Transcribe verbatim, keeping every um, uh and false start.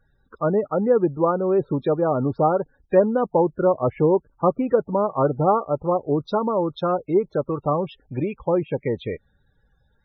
અને અન્ય વિદ્વાનોએ સૂચવ્યા અનુસાર તેમના પૌત્ર અશોક હકીકતમાં અડધા અથવા ઓછામાં ઓછા એક ચતુર્થાંશ ગ્રીક હોઈ શકે છે.